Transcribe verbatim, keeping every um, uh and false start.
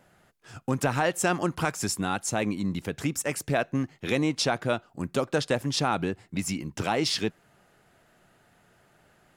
Unterhaltsam und praxisnah zeigen Ihnen die Vertriebsexperten René Tschacker und Doktor Steffen Schabel, wie Sie in drei Schritten